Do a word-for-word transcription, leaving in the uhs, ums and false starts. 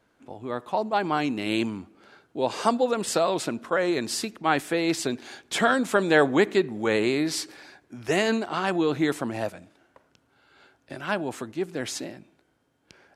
People who are called by my name will humble themselves and pray and seek my face and turn from their wicked ways, then I will hear from heaven, and I will forgive their sin,